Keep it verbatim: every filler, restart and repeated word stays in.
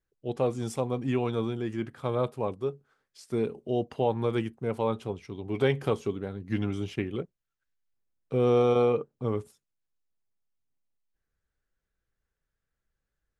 O tarz insanların iyi oynadığıyla ilgili bir kanaat vardı. İşte o puanlara gitmeye falan çalışıyordum. Bu renk kasıyordum yani günümüzün şeyiyle. Ee, evet.